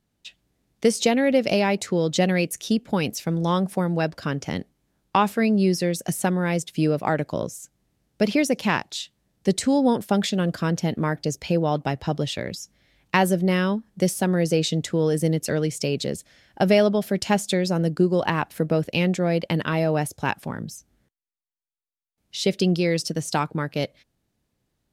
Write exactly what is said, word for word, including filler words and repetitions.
This generative A I tool generates key points from long-form web content, offering users a summarized view of articles. But here's a catch. The tool won't function on content marked as paywalled by publishers. As of now, this summarization tool is in its early stages, available for testers on the Google app for both Android and iOS platforms. Shifting gears to the stock market,